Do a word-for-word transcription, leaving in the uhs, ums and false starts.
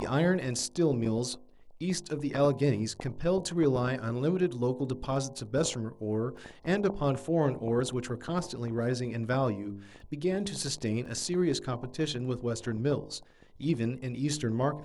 The iron and steel mills east of the Alleghenies, compelled to rely on limited local deposits of Bessemer ore and upon foreign ores which were constantly rising in value, began to sustain a serious competition with Western mills, even in Eastern markets.